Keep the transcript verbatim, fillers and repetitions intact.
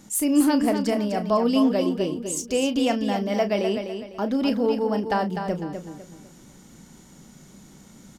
ಸಿಂಹಘರ್ಜನೆಯ ಬೌಲಿಂಗ್ಗಳಿಗೆ ಸ್ಟೇಡಿಯಂನ ನೆಲಗಳೇ ಅದುರಿ ಹೋಗುವಂತಾಗಿದ್ದವು.